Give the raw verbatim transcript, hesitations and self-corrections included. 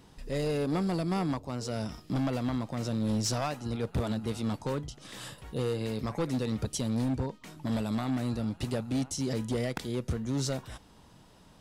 E, mama la mama kwanza, mama la mama kwanza ni zawadi niliyopewa na Devi Makodi. E, Makodi ndio alinipatia nyimbo. Mama la mama ndio amepiga beat, idea yake yeye producer.